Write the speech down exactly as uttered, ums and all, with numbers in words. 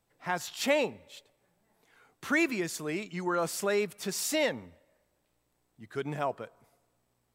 has changed. Previously, you were a slave to sin. You couldn't help it.